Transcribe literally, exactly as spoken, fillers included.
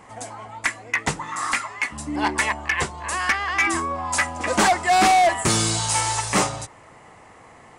Let's go, guys!